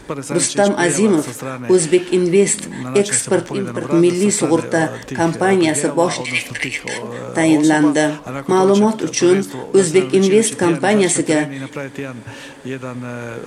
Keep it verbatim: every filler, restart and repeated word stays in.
Rustam Azimov, O'zbek Invest Export Import Milliy sug'urta kompaniyasi bosh direktori tayinlandi. Ma'lumot uchun O'zbek Invest kompaniyasiga